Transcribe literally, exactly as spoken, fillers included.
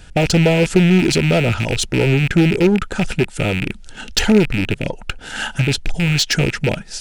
About a mile from me is a manor house belonging to an old Catholic family, terribly devout, and as poor as church mice.